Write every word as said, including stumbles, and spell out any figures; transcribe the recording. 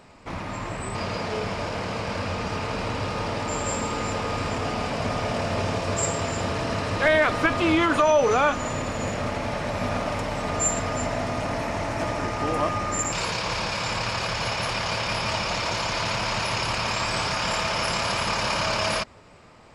Damn, fifty years old, huh? Pretty cool, huh?